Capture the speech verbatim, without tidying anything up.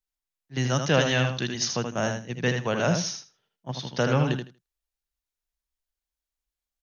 Les intérieurs Dennis Rodman et Ben Wallace en sont alors les